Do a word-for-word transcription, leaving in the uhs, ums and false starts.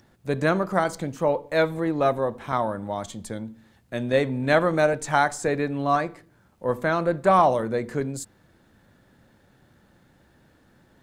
The Democrats control every lever of power in Washington, and they've never met a tax they didn't like or found a dollar they couldn't